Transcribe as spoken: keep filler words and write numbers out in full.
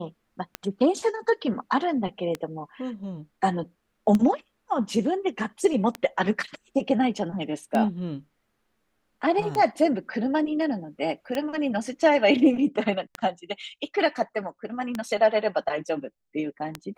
まあ、自転車の時もあるんだけれども、うんうん、あの重いのを自分でがっつり持って歩かなきゃいけないじゃないですか、うんうん、あれが全部車になるので、はい、車に乗せちゃえばいいみたいな感じで、いくら買っても車に乗せられれば大丈夫っていう感じで、